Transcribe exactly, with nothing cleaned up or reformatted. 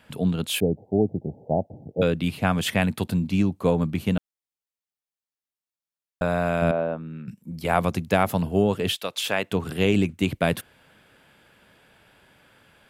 onder het Zweedse voorzitterschap. Uh, die gaan waarschijnlijk tot een deal komen beginnen. Uh, ja, wat ik daarvan hoor is dat zij toch redelijk dicht bij het